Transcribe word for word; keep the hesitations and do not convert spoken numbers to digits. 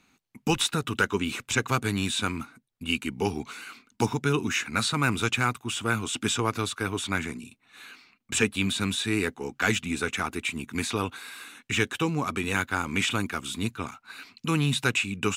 Podstatu takových překvapení jsem, díky bohu, pochopil už na samém začátku svého spisovatelského snažení. Předtím jsem si, jako každý začátečník, myslel, že k tomu, aby nějaká myšlenka vznikla, do ní stačí dost